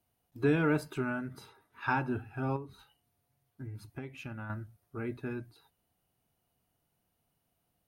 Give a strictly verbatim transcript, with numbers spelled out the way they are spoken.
The restaurant had a health inspection and rated